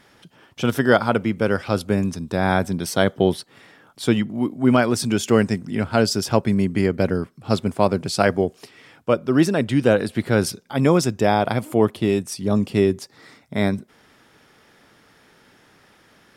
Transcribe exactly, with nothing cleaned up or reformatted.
trying to figure out how to be better husbands and dads and disciples. So you, we might listen to a story and think, you know, how is this helping me be a better husband, father, disciple? But the reason I do that is because I know as a dad, I have four kids, young kids, and